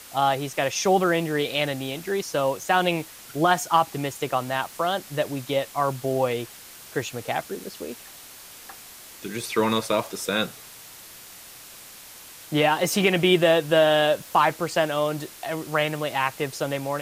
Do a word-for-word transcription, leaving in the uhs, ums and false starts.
Uh, he's got a shoulder injury and a knee injury, so sounding less optimistic on that front that we get our boy Christian McCaffrey this week. They're just throwing us off the scent. Yeah, is he going to be the the five percent owned, randomly active Sunday morning